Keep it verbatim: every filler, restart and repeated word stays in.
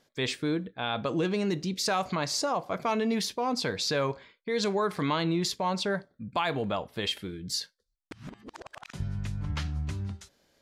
fish food. Uh, but living in the Deep South myself, I found a new sponsor. So here's a word from my new sponsor, Bible Belt Fish Foods.